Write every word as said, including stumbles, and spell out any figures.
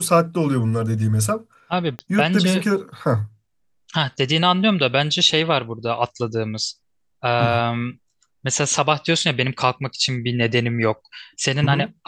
saatte oluyor bunlar dediğim hesap. Abi Yurtta bence bizimkiler... Ha. ha dediğini anlıyorum da bence şey var burada atladığımız. Hı Eee, mesela sabah diyorsun ya benim kalkmak için bir nedenim yok. Senin hani hı.